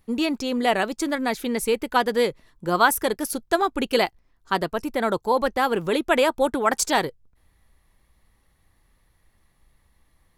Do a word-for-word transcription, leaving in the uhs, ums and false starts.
Indian டீம்ல ரவிச்சந்திரன் அஸ்வின சேர்த்துக்காதது கவாஸ்கருக்கு சுத்தமா பிடிக்கல. அத பத்தி தன்னோட கோபத்த அவர் வெளிப்படையா போட்டு உடைச்சுட்டாரு.